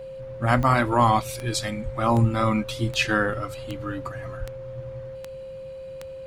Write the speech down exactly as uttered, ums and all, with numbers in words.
Rabbi Roth is a well-known teacher of Hebrew grammar.